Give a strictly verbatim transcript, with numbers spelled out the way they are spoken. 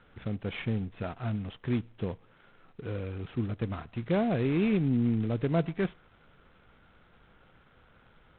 di fantascienza hanno scritto eh, sulla tematica, e mh, la tematica